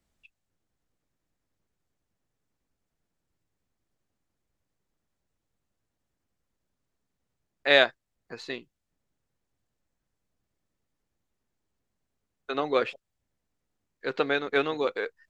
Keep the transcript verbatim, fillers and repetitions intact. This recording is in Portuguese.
É, assim, eu não gosto. Eu também não, eu não gosto.